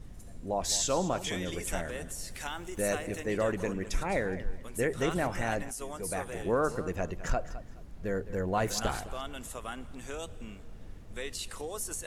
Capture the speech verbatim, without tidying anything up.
lost so much in their retirement that if they'd already been retired, they've now had to go back to work, or they've had to cut their, their lifestyle.